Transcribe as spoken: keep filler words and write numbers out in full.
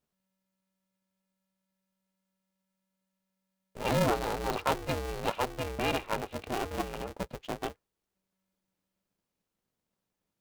ايوه انا انا لحد لحد امبارح على فكره اصلا انا كنت بشغل.